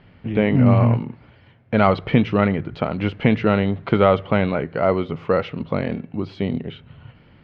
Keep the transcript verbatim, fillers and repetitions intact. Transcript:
thing. Mm-hmm. Um, and I was pinch running at the time, just pinch running because I was playing like I was a freshman playing with seniors.